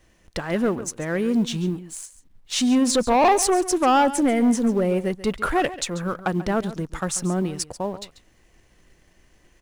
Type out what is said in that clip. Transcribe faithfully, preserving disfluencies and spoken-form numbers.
Diva was very ingenious. She used up all sorts of odds and ends in a way that did credit to her undoubtedly parsimonious quality.